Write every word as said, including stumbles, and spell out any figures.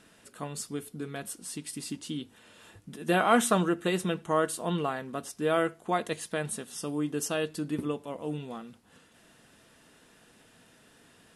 It comes with the METS sixty C T. There are some replacement parts online, but they are quite expensive, so we decided to develop our own one.